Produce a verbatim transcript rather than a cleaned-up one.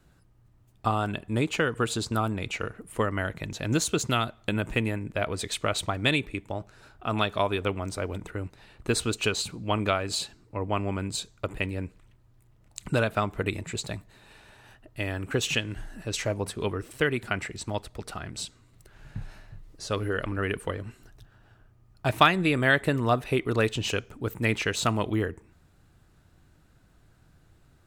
on nature versus non-nature for Americans. And this was not an opinion that was expressed by many people, unlike all the other ones I went through. This was just one guy's or one woman's opinion that I found pretty interesting. And Christian has traveled to over thirty countries multiple times. So here, I'm going to read it for you. I find the American love-hate relationship with nature somewhat weird.